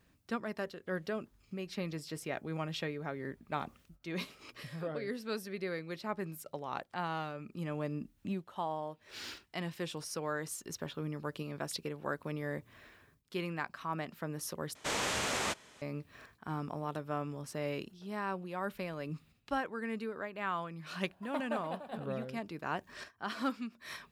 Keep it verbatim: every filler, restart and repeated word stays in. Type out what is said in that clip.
don't write that or don't make changes just yet. We want to show you how you're not doing right. what you're supposed to be doing, which happens a lot. Um, you know, when you call an official source, especially when you're working investigative work, when you're getting that comment from the source, um, a lot of them will say, yeah, we are failing, but we're going to do it right now. And you're like, no, no, no, right. you can't do that. Um,